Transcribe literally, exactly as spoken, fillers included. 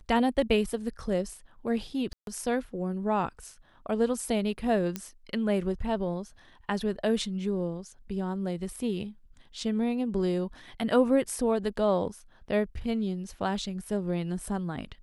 Down at the base of the cliffs were heaps of surf-worn rocks, or little sandy coves inlaid with pebbles, as with ocean jewels. Beyond lay the sea, shimmering in blue, and over it soared the gulls, their pinions flashing silvery in the sunlight.